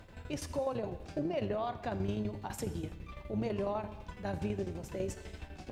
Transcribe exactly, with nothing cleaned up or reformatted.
escolham o melhor caminho a seguir, o melhor da vida de vocês.